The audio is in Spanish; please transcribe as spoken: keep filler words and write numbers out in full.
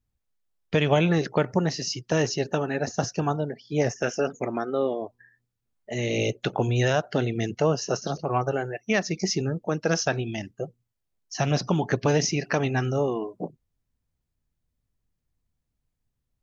Pero igual en el cuerpo necesita, de cierta manera, estás quemando energía, estás transformando eh, tu comida, tu alimento, estás transformando la energía. Así que si no encuentras alimento, o sea, no es como que puedes ir caminando.